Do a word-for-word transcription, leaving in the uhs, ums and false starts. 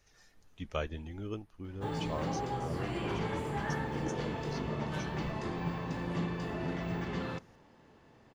Die beiden jüngeren Brüder Charles und Aaron studieren zunächst an der Musikhochschule.